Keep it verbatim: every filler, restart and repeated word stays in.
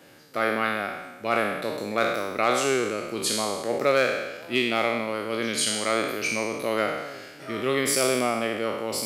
ta imanja barem tokom leta obrađuju, da kuće malo poprave i naravno ove godine ćemo uraditi još mnogo toga i u drugim selima, negde oko